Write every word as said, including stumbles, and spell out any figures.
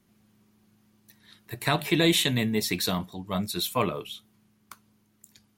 The calculation in this example runs as follows.